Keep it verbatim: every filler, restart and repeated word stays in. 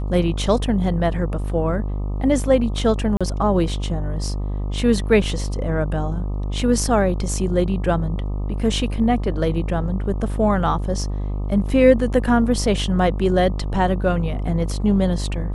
Lady Chiltern had met her before, and as Lady Chiltern was always generous, she was gracious to Arabella. She was sorry to see Lady Drummond, because she connected Lady Drummond with the Foreign Office and feared that the conversation might be led to Patagonia and its new minister.